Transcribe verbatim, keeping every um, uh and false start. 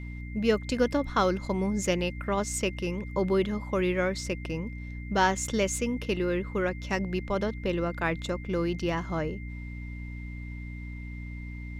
ব্যক্তিগত ফাউলসমূহ যেনে cross checking, অবৈধ শৰীৰৰ চেকিং বা স্লেচিং খেলুৱৈৰ সুৰক্ষাক বিপদত পেলোৱা কাৰ্যক লৈ দিয়া হয়।